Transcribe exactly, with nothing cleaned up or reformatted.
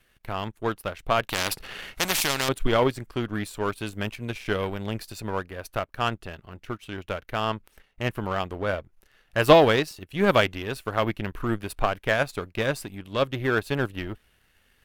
com forward slash podcast. In the show notes, we always include resources, mention the show, and links to some of our guest top content on church leaders dot com and from around the web. As always, if you have ideas for how we can improve this podcast or guests that you'd love to hear us interview,